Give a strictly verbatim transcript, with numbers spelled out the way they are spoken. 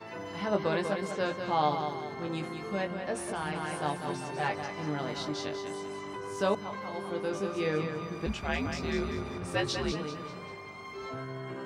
I have a bonus episode called When You Put Aside Self-Respect in Relationships. So helpful for those of you who've been trying to essentially